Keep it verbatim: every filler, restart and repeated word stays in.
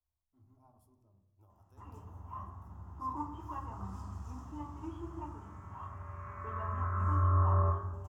Mhm, áno, sú tam. No a tento...